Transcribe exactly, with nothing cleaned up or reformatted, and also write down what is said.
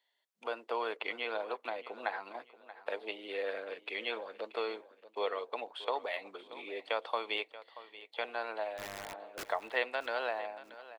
Bên tôi kiểu như là lúc này cũng nặng á, tại vì ờ, kiểu như là bên tôi vừa rồi có một số bạn bị cho thôi việc, cho nên là cộng thêm đó nữa là